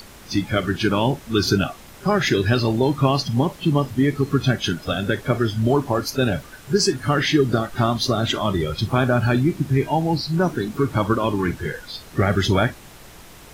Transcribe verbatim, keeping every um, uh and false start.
See coverage at all? Listen up. CarShield has a low-cost month-to-month vehicle protection plan that covers more parts than ever. Visit carshield.com slash audio to find out how you can pay almost nothing for covered auto repairs. Drivers who act